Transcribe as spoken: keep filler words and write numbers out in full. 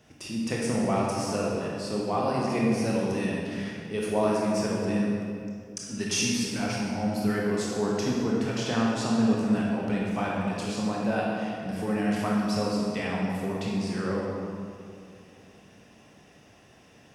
It takes him a while to settle in. So while he's getting settled in, if while he's getting settled in, the Chiefs, Patrick Mahomes, they're able to score two quick touchdowns or something within that opening five minutes or something like that, and the 49ers find themselves down fourteen zero.